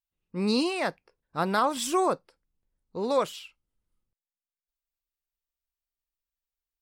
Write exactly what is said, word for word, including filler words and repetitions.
Нет, она лжет. Ложь.